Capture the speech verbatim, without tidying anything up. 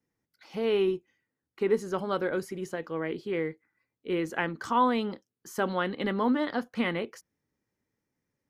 hey, okay, this is a whole other O C D cycle right here, is I'm calling someone in a moment of panic.